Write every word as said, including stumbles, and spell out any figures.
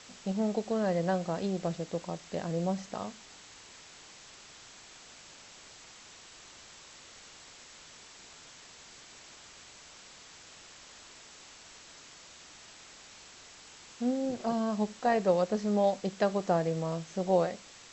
日本国内でなんかいい場所とかってありました？うん、ああ、北海道、私も行ったことあります。すごい。